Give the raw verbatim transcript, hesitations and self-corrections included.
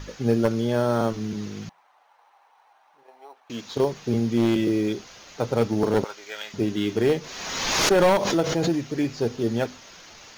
nella mia nel mio ufficio, quindi a tradurre praticamente i libri, però la casa editrice che mi ha